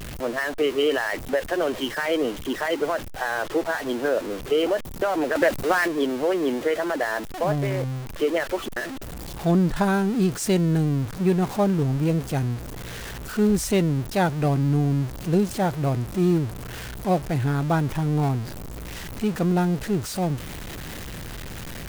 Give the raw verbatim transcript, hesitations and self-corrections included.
หนทางเปเวหลายแบบถนนสีไข่นี่สีไข่ไปฮอดอ่าผู้พระหินเหิบนี่เทหมดจ้อมก็แบบว่านหินโหยหินใช้ธรรมดาบ่ได้เสียหยังพวกนั้นหนทางอีกเส้นหนึ่งอยู่นครหลวงเวียงจันทน์คือเส้นจากดอนนูนหรือจากดอนติ้วออกไปหาบ้านทางงอนที่กำลังถูกซ่อม